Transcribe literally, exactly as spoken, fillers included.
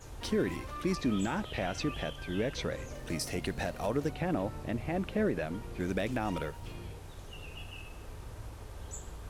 Security, please do not pass your pet through X-ray. Please take your pet out of the kennel and hand carry them through the magnometer.